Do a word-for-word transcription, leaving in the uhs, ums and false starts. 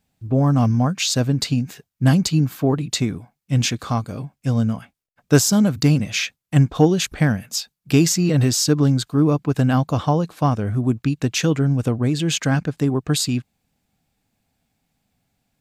born on March seventeenth, nineteen forty-two, in Chicago, Illinois. The son of Danish and Polish parents, Gacy and his siblings grew up with an alcoholic father who would beat the children with a razor strap if they were perceived